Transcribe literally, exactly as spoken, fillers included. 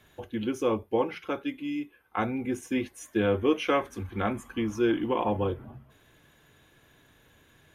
auch die Lissabon-Strategie angesichts der Wirtschafts- und Finanzkrise überarbeiten.